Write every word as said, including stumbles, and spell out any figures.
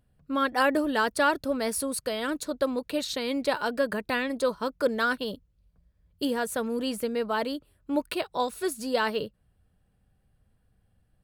मां ॾाढो लाचारु थो महिसूसु कयां छो त मूंखे शयुनि जा अघ घटाइण जो हक़ नाहे। इहा समूरी ज़िमेवारी मुख्य आफ़ीस जी आहे।